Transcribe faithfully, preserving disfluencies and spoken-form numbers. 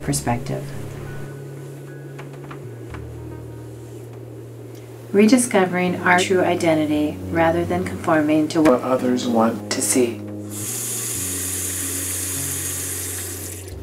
perspective. Rediscovering our true identity rather than conforming to what others want to see.